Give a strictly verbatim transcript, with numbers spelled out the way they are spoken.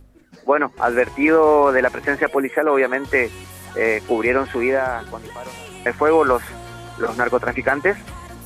Bueno, advertido de la presencia policial, obviamente eh, cubrieron su vida con disparos de fuego los, los narcotraficantes.